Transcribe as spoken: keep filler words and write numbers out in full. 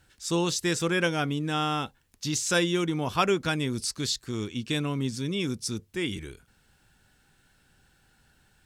そうしてそれらがみんな実際よりもはるかに美しく池の水に映っている。